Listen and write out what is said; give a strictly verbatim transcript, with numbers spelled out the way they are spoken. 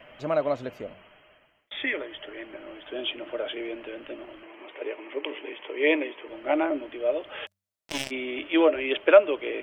semana con la selección. Sí, yo la he visto bien, lo he visto bien. Si no fuera así, evidentemente no, no estaría con nosotros. Lo he visto bien, lo he visto con ganas, motivado. Y, y bueno, y esperando que,